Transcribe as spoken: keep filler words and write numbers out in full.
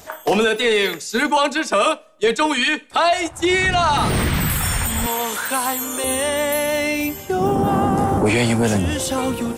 我们的电影《时光之城》也终于开机了。我还没有，我愿意为了你